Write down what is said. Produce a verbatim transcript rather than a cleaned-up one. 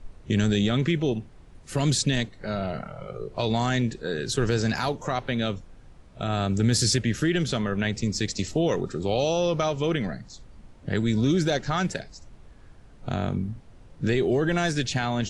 You know, the young people from S N C C uh, aligned uh, sort of as an outcropping of um, the Mississippi Freedom Summer of nineteen sixty-four, which was all about voting rights. Right? We lose that context. Um, they organized a challenge